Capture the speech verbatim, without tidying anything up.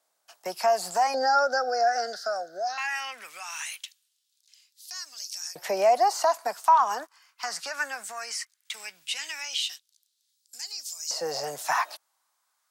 because they know that we are in for a wild ride. Family Guy creator Seth MacFarlane has given a voice to a generation. Many voices, in fact.